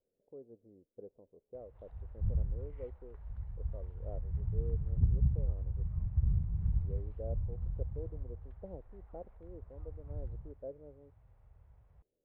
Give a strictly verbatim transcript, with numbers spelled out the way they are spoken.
coisa de pressão social, sabe? Você senta na mesa, aí você, eu falo, ah, vou beber menos duas coronas aqui. E aí dá a pouco fica todo mundo assim, tá, aqui, para com isso, vamos beber mais aqui, pede mais um.